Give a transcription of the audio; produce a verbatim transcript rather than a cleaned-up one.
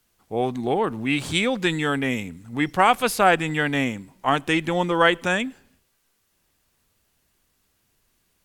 Oh, Lord, we healed in your name. We prophesied in your name. Aren't they doing the right thing?